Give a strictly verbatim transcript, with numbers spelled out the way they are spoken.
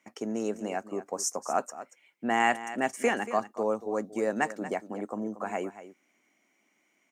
neki név nélkül posztokat, mert, mert félnek attól, hogy megtudják mondjuk a munkahelyük